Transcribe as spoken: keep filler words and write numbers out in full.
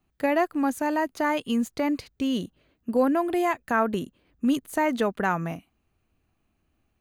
ᱠᱚᱫᱚᱠ ᱢᱚᱥᱟᱞᱟ ᱪᱟ instant T ᱜᱚᱱᱚᱝ ᱨᱮᱭᱟᱜ ᱠᱟᱹᱣᱰᱤ ᱢᱤᱛ ᱥᱟᱭ ᱡᱚᱯᱚᱲᱟᱣᱢᱮ